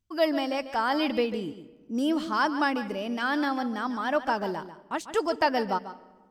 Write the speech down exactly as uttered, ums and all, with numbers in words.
ವಸ್ತುಗಳ್ ಮೇಲೆ ಕಾಲಿಡ್ಬೇಡಿ. ನೀವ್ ಹಾಗ್ ಮಾಡಿದ್ರೆ ನಾನ್ ಅವನ್ನ ಮಾರೋಕ್ಕಾಗಲ್ಲ. ಅಷ್ಟೂ ಗೊತ್ತಾಗಲ್ವಾ?